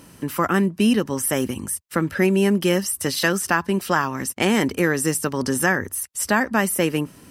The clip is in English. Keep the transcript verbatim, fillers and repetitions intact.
And for unbeatable savings, from premium gifts to show-stopping flowers and irresistible desserts, start by saving